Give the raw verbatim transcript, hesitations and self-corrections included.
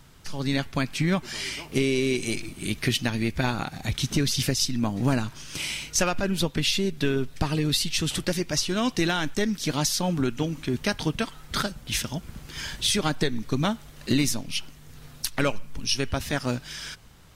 extraordinaire pointure et, et, et que je n'arrivais pas à quitter aussi facilement. Voilà. Ça ne va pas nous empêcher de parler aussi de choses tout à fait passionnantes. Et là, un thème qui rassemble donc quatre auteurs très différents sur un thème commun, les anges. Alors, je ne vais pas faire... Euh,